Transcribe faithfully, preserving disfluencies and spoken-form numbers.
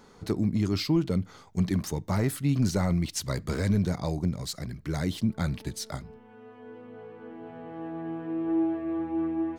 um ihre Schultern, und im Vorbeifliegen sahen mich zwei brennende Augen aus einem bleichen Antlitz an.